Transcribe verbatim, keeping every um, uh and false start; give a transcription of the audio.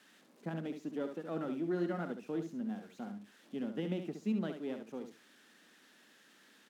kind of makes the joke that, oh, no, you really don't have a choice in the matter, son. You know, they make it seem like we have a choice.